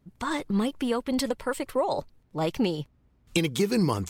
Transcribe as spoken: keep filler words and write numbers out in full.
but might be open to the perfect role, like me. In a given month,